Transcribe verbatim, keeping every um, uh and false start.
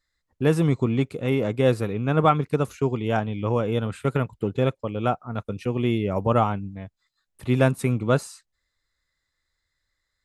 لازم يكون ليك اي اجازه، لان انا بعمل كده في شغلي. يعني اللي هو ايه، انا مش فاكر انا كنت قلت لك ولا لا، انا كان شغلي عباره عن فريلانسنج بس.